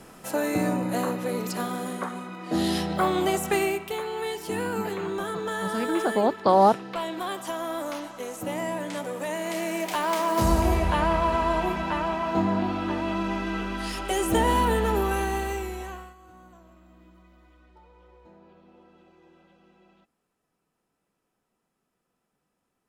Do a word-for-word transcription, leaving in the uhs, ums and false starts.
For you every time. Only speaking with you in my mind. Saya bisa kotor. By my tongue, is there another way out, out, out? Is there another way out?